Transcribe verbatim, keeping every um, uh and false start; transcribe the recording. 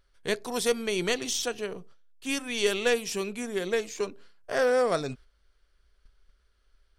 Έκρουσε με η Μέλισσα και κύριε Λέισον, κύριε Λέισον, έβαλε